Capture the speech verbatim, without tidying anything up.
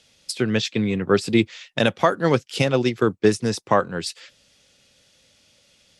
Western Michigan University and a partner with Cantilever Business Partners.